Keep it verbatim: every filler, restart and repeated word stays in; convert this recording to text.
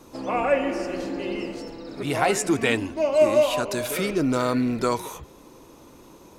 Wie heißt du denn? Ich hatte viele Namen, doch